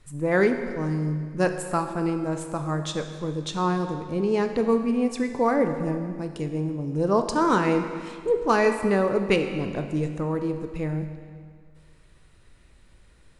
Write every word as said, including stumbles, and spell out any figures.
It's very plain that softening thus the hardship for the child of any act of obedience required of him by giving him a little time implies no abatement of the authority of the parent.